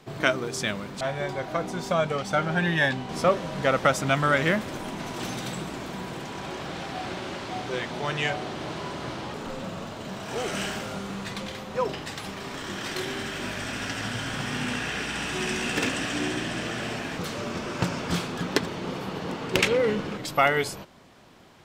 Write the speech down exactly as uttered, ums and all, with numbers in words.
cutlet sandwich. And then the katsu sando, seven hundred yen. So, you gotta press the number right here. Then konyu. Yo! Expires